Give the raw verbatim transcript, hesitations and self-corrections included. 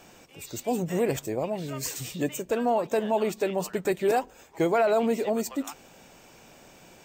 Parce que je pense que vous pouvez l'acheter, vraiment. C'est tellement, tellement riche, tellement spectaculaire que voilà, là on m'explique.